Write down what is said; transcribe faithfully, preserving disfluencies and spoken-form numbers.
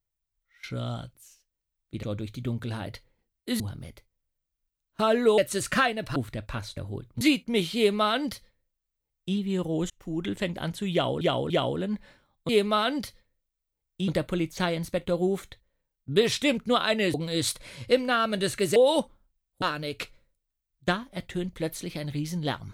»Schatz«, wieder durch die Dunkelheit, »ist Mohammed.« »Hallo, jetzt ist keine Pa«, ruft der Pastor holt. »Sieht mich jemand?« Ivi-Ros Pudel fängt an zu jaul, jaul, jaulen. »Jemand?« Und der Polizeiinspektor ruft, »Bestimmt nur eine ist, im Namen des Gesetzes.« »Oh!« »Panik!« Da ertönt plötzlich ein Riesenlärm.